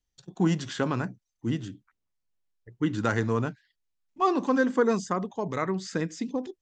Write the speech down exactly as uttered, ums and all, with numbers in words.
O Kwid que chama, né? Kwid. É Kwid da Renault, né? Mano, quando ele foi lançado, cobraram cento e cinquenta